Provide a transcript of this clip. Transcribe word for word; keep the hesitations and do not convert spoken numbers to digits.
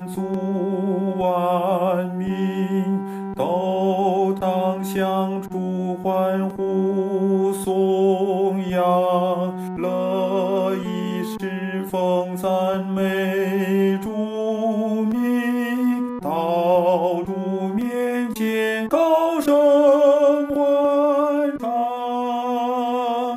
祖万民都当相助欢呼颂扬，乐意侍奉赞美主名，到主面前高声欢唱。